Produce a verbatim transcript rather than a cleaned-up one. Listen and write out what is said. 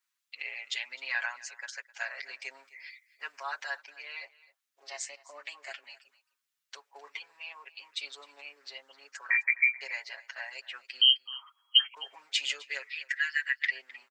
Gemini आराम से कर सकता है, लेकिन जब बात आती है जैसे कोडिंग करने की, तो कोडिंग में और इन चीज़ों में जेमिनी थोड़ा रह जाता है, क्योंकि वो उन चीज़ों पे अभी इतना ज़्यादा ट्रेन नहीं